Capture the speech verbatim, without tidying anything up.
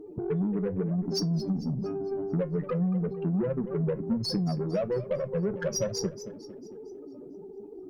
Libre de mente sencilla, les recomiendo estudiar y convertirse en abogado para poder casarse.